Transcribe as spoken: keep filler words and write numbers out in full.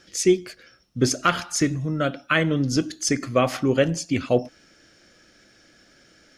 bis achtzehnhunderteinundsiebzig war Florenz die Hauptstadt.